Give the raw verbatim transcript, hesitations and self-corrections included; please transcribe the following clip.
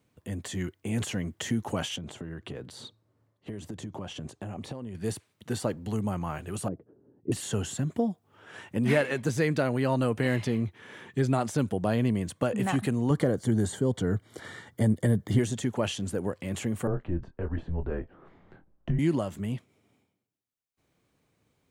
into answering two questions for your kids. Here's the two questions. And I'm telling you, this, this like blew my mind. It was like, it's so simple. And yet at the same time, we all know parenting is not simple by any means. But if no. you can look at it through this filter, and, and it, here's the two questions that we're answering for our kids every single day. Do you love me?